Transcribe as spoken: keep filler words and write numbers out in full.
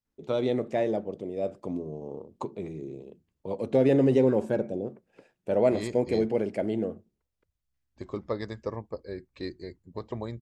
todavía no cae la oportunidad como, co- eh, o, o todavía no me llega una oferta, ¿no? Pero bueno, Eh, supongo que voy eh, por el camino. Disculpa que te interrumpa, eh, que eh, encuentro muy